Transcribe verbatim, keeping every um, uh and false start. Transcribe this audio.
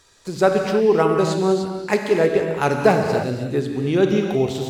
تہٕ زَدٕ چھُ راؤنڈَس منٛز اَکہِ لٹہِ ارداہ زدن ہٕنٛدِس بُنیٲدی کورسس